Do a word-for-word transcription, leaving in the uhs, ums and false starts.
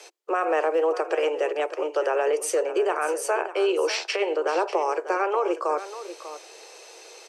Mamma era venuta a prendermi appunto dalla lezione di danza e io uscendo dalla porta non ricordo